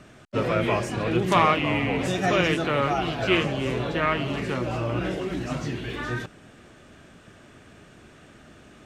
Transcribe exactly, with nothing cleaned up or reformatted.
的 Firefox， 然后就法语会的意见也加以整合。